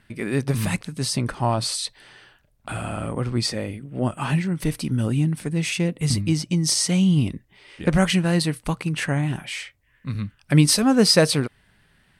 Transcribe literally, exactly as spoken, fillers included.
The, the mm. fact that this thing costs, uh, what did we say, one hundred fifty million dollars for this shit is mm. is insane. Yeah. The production values are fucking trash. Mm-hmm. I mean, some of the sets are